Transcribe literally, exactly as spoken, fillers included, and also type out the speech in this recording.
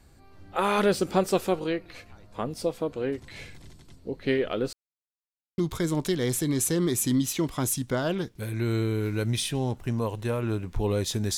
Ah, das ist eine Panzerfabrik. Panzerfabrik. Okay, alles. Nous présenter la S N S M et ses missions principales. Ben le, la mission primordiale pour la S N S